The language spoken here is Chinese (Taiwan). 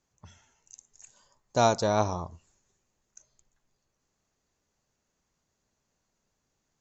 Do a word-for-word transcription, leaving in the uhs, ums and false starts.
大家好。